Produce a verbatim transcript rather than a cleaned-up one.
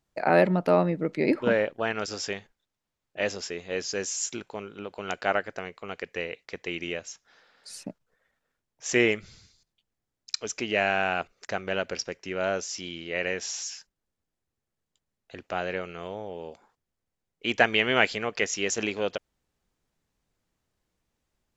haber matado a mi propio hijo. Bue- Bueno, eso sí, eso sí, es, es l- con, lo- con la cara que también con la que te, que te irías. Sí. Sí, es que ya cambia la perspectiva si eres el padre o no. o- Y también me imagino que si es el hijo de otra